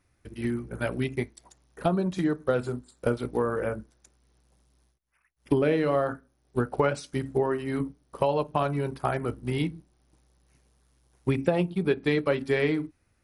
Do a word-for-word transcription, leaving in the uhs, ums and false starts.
and you, and that we can come into your presence, as it were, and lay our requests before you, call upon you in time of need. We thank you that day by day